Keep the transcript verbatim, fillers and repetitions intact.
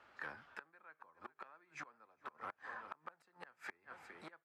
També recordo que l'avi Joan de la Torre em va ensenyar a fer i a